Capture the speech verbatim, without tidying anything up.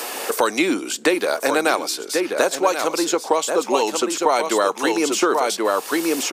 For news, data, and analysis. That's why companies across the globe subscribe to our premium service.